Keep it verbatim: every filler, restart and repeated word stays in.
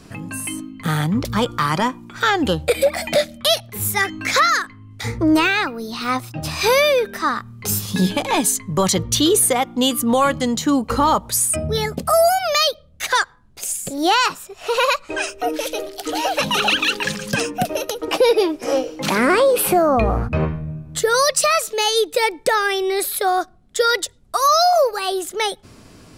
And I add a handle. It's a cup! Now we have two cups. Yes, but a tea set needs more than two cups. We'll all make cups. Yes. Dinosaur. George has made a dinosaur. George always makes